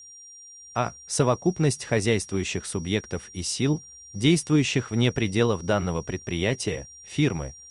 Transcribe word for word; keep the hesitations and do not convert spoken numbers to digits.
А. Совокупность хозяйствующих субъектов и сил, действующих вне пределов данного предприятия, фирмы,